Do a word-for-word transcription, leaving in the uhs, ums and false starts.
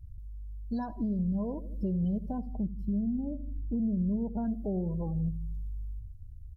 La ino demetas kutime ununuran ovon.